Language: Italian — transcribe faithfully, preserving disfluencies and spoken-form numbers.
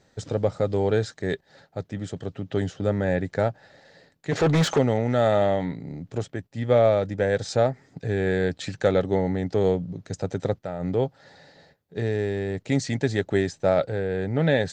los trabajadores che attivi soprattutto in Sud America, che forniscono una mm, prospettiva diversa eh, circa l'argomento che state trattando, eh, che in sintesi è questa. Eh, non è